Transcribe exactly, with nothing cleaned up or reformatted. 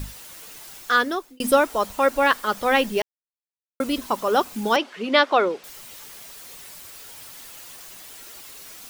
আনক নিজৰ পথৰ পৰা আঁতৰাই দিয়া সকলক মই ঘৃণা কৰোঁ।